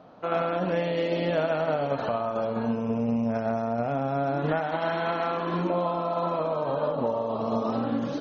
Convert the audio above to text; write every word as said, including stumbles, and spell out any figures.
Phật.